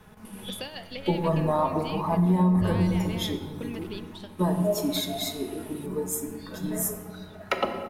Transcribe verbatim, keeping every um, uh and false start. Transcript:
بس أنا اللي هي 部分 بيكون 的 عندي 武汉两个 زعلي 同 عليها 事 كل ما تغيب شغل 万一其实是 universities